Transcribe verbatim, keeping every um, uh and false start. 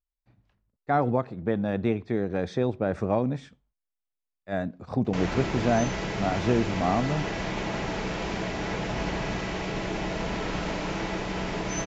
Karel Bak, ik ben uh, directeur uh, sales bij Veronis. En goed om weer terug te zijn na zeven maanden.